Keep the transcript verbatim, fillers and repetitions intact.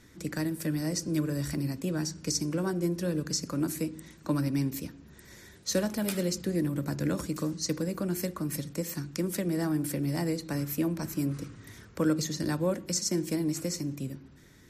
diagnosticar enfermedades neurodegenerativas que se engloban dentro de lo que se conoce como demencia. Solo a través del estudio neuropatológico se puede conocer con certeza qué enfermedad o enfermedades padecía un paciente, por lo que su labor es esencial en este sentido.